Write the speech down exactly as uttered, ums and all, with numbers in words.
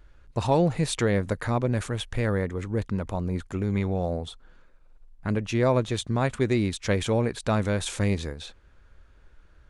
The whole history of the Carboniferous period was written upon these gloomy walls, and a geologist might with ease trace all its diverse phases.